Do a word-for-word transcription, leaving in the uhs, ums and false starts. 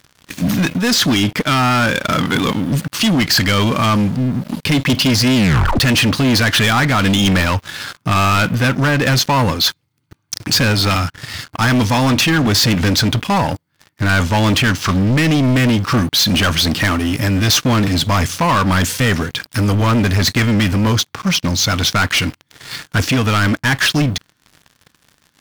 th- this week, uh, a few weeks ago, um, K P T Z, attention please, actually I got an email uh, that read as follows. It says, uh, I am a volunteer with Saint Vincent de Paul, and I have volunteered for many, many groups in Jefferson County, and this one is by far my favorite, and the one that has given me the most personal satisfaction. I feel that I am actually